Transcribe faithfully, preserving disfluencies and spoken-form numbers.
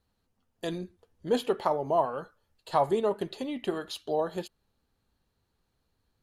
In Mister Palomar, Calvino continued to explore his